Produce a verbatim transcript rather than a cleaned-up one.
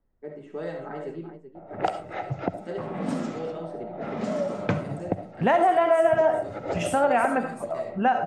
بجد شويه انا عايز اجيب مختلف هو الماوس اللي بيتكلم. لا لا لا لا لا لا اشتغل يا عم. لا